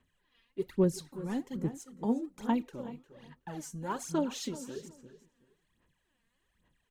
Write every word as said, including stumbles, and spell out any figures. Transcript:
It was granted its own title as Nassau Schießes.